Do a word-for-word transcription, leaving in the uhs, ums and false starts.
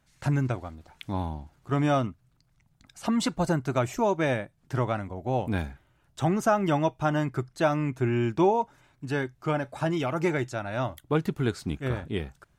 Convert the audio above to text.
닫는다고 합니다. 어. 그러면 삼십 퍼센트가 휴업에 들어가는 거고 네. 정상 영업하는 극장들도 이제 그 안에 관이 여러 개가 있잖아요. 멀티플렉스니까. 예. 예.